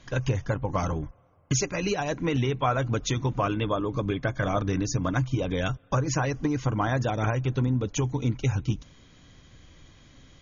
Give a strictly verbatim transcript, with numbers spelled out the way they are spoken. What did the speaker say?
का कहकर पुकारो। इससे पहली आयत में ले पालक बच्चे को पालने वालों का बेटा करार देने से मना किया गया और इस आयत में ये फरमाया जा रहा है कि तुम इन बच्चों को इनके हकीकी